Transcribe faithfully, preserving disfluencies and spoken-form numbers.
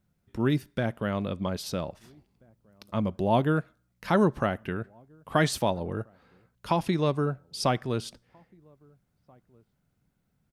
Brief background of myself. I'm a blogger, chiropractor, Christ follower, coffee lover, cyclist,